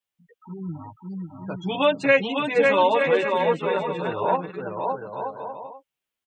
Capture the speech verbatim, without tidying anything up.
두 번째 힌트에서 저희가 얻었어요.